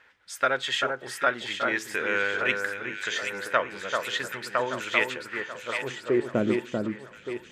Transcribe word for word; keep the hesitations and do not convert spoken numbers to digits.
Staracie się ustalić, gdzie jest e, Rick, co się z nim stało. To znaczy, co się z nim stało, już wiecie. Musicie ustalić.